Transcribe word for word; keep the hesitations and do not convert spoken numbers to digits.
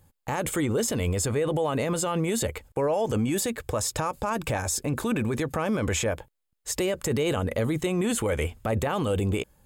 Ad-free listening is available on Amazon Music for all the music plus top podcasts included with your Prime membership. Stay up to date on everything newsworthy by downloading the